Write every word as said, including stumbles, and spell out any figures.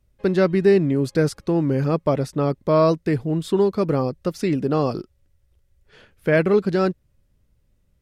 ਪੰਜਾਬੀ ਦੇ news desk ਤੋਂ ਮੈਂ ਹਾਂ ਪਾਰਸ ਨਾਗਪਾਲ ਤੇ ਹੁਣ ਸੁਣੋ ਖਬਰਾਂ ਤਫਸੀਲ ਦੇ ਨਾਲ। ਫੈਡਰਲ ਖਜ਼ਾਨ